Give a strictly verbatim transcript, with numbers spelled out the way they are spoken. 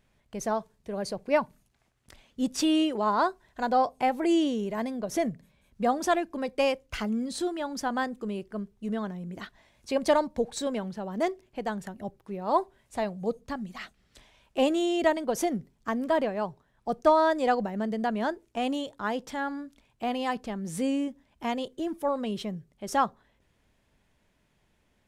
그래서 들어갈 수 없고요. each와 하나 더 every라는 것은 명사를 꾸밀 때 단수 명사만 꾸미게끔 유명한 어입니다. 지금처럼 복수 명사와는 해당사항이 없고요. 사용 못합니다. any라는 것은 안 가려요. 어떠한 이라고 말만 된다면 any item, any items, any information 해서